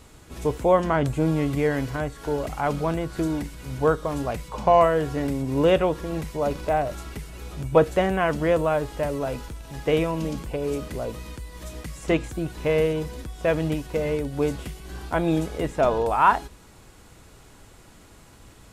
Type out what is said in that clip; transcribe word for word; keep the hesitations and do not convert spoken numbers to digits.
Before my junior year in high school, I wanted to work on like cars and little things like that. But then I realized that like they only paid like sixty K, seventy K, which I mean, it's a lot,